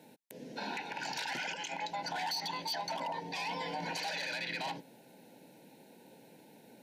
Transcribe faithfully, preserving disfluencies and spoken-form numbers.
Class D 小偷。大家来这边吗？